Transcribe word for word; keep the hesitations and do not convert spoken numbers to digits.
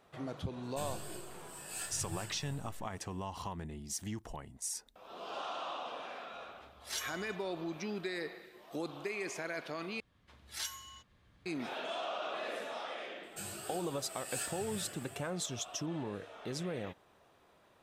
Rahmatullah. Selection of Ayatollah Khamenei's viewpoints. همه با وجود غده سرطانی. All of us are opposed to the cancer's tumor, Israel.